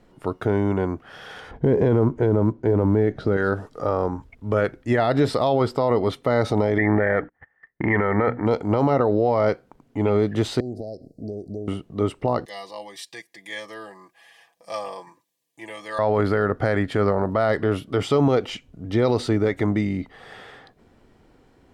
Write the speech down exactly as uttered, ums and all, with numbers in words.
for coon and in a in a in a mix there. Um, but yeah, I just always thought it was fascinating that, you know, no no, no matter what, you know, it just seems like those those Plott guys always stick together, and um, you know, they're always there to pat each other on the back. There's there's so much jealousy that can be